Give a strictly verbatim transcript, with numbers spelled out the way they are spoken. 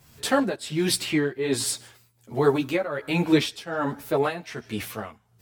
The term that's used here is where we get our English term philanthropy from.